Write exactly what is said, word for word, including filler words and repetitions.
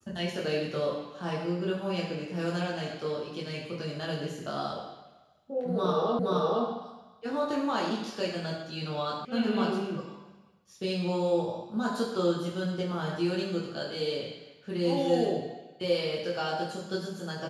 じゃない人がいると、はい、Google 翻訳に頼らないといけないことになるんですが、まあ、いや、ほんとに、まあ、いい機会だなっていうのは、なんで、まあ、ちょっと、スペイン語を、まあ、ちょっと自分で、まあ、デュオリンゴとかでフレーズでとか、あとちょっとずつなんか